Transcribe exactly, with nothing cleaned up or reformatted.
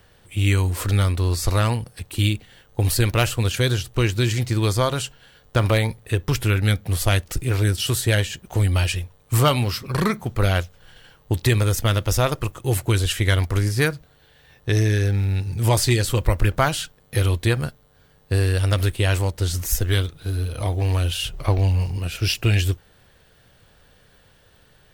E eu, Fernando Serrão, aqui, como sempre, às segundas-feiras, depois das vinte e duas horas, também posteriormente no site e redes sociais com imagem. Vamos recuperar o tema da semana passada, porque houve coisas que ficaram por dizer. Você e a sua própria paz era o tema. Andamos aqui às voltas de saber algumas, algumas sugestões de